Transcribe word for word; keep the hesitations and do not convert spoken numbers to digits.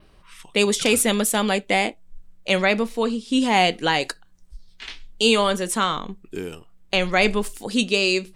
They was chasing him or something like that. And right before he, he had like eons of time. Yeah. And right before he gave